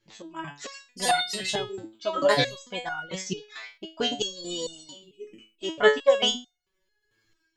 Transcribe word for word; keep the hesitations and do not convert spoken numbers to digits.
insomma, grande, c'è un, c'è un grosso ospedale, sì, e quindi e praticamente